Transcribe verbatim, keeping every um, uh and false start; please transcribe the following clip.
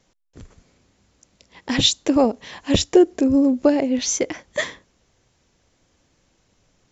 а что а что ты улыбаешься